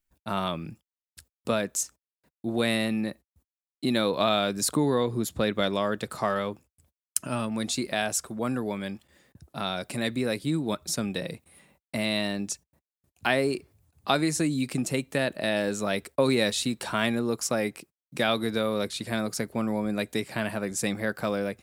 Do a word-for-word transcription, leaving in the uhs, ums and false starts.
Um, but when, you know, uh, the schoolgirl who's played by Laura DiCaro, um, when she asked Wonder Woman, uh, can I be like you someday? And I, obviously you can take that as like, oh yeah, she kind of looks like Gal Gadot, like she kind of looks like Wonder Woman, like they kind of have like the same hair color, like